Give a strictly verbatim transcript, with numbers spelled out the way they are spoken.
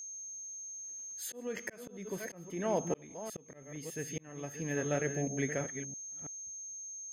Solo il caso di Costantinopoli sopravvisse fino alla fine della Repubblica.